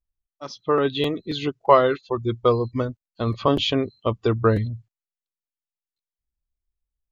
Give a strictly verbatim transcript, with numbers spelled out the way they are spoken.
Asparagine is required for development and function of the brain.